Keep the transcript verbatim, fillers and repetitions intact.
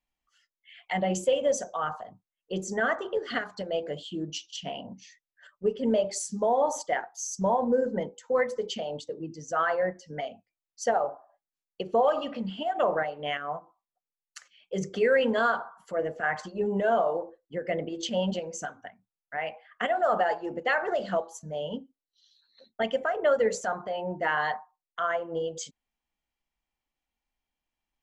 And I say this often, it's not that you have to make a huge change. We can make small steps, small movement towards the change that we desire to make. So if all you can handle right now is gearing up for the fact that you know you're going to be changing something, right? I don't know about you, but that really helps me. Like if I know there's something that I need to